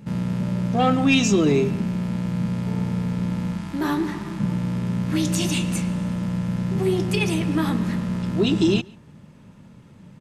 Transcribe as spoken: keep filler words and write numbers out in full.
Ron Weasley. Mom, we did it. We did it, Mom. We?